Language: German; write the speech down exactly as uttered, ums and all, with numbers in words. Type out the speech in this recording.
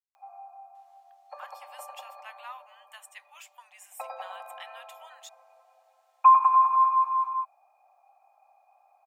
Manche Wissenschaftler glauben, dass der Ursprung dieses Signals ein Neutronenstern